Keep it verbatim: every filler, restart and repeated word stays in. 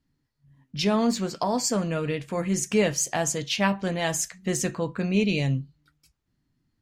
Jones was also noted for his gifts as a Chaplinesque physical comedian.